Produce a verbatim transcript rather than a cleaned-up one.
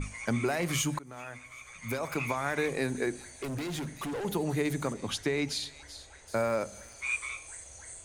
En blijven zoeken naar welke waarden. In, in deze klote omgeving kan ik nog steeds... Uh,